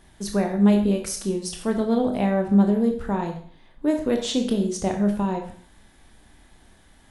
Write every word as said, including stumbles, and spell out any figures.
Ware might be excused for the little air of motherly pride with which she gazed at her five.